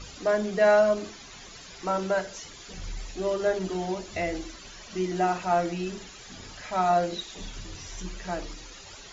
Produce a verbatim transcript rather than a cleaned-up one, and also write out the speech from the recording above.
Mardan Mamat, Roland Goh and Bilahari Kausikan.